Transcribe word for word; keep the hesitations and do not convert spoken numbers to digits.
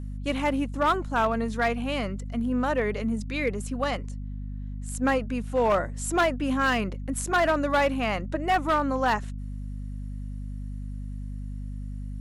Yet had he Throngplow in his right hand, and he muttered in his beard as he went, "Smite before, smite behind, and smite on the right hand, but never on the left."